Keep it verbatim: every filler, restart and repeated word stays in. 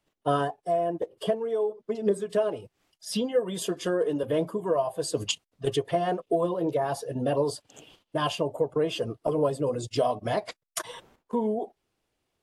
Uh, and Kenryo Mizutani, senior researcher in the Vancouver office of the Japan Oil and Gas and Metals National Corporation, otherwise known as JOGMEC, who